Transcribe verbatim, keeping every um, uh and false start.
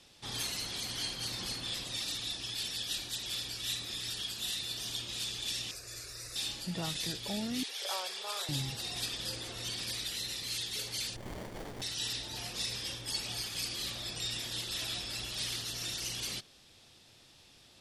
Doctor Orange Online.